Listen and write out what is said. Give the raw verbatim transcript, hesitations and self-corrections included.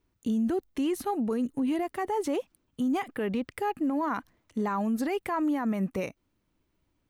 ᱤᱧ ᱫᱚ ᱛᱤᱥᱦᱚᱸ ᱵᱟᱹᱧ ᱩᱭᱦᱟᱹᱨ ᱟᱠᱟᱫᱟ ᱡᱮ ᱤᱧᱟᱹᱜ ᱠᱨᱮᱰᱤᱴ ᱠᱟᱨᱰ ᱱᱚᱶᱟ ᱞᱟᱣᱩᱧᱡ ᱨᱮᱭ ᱠᱟᱹᱢᱤᱭᱟ ᱢᱮᱱᱛᱮ !